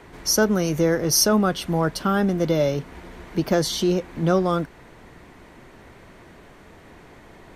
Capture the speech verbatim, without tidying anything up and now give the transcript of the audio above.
Suddenly there is so much more time in the day because she no longer